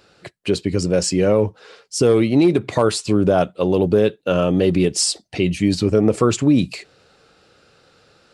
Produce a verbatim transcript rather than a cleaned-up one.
just because of S E O. So you need to parse through that a little bit. Uh, maybe it's page views within the first week.